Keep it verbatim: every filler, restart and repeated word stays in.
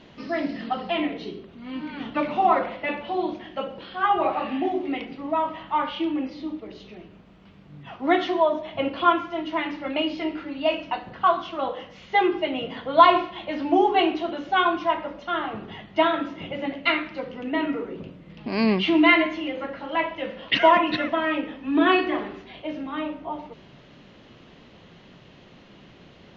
Springs of energy. Mm-hmm. The cord that pulls the power of movement throughout our human superstring. Rituals in constant transformation create a cultural symphony. Life is moving to the soundtrack of time. Dance is an act of remembering. Mm. Humanity is a collective, body divine. My dance is my offering.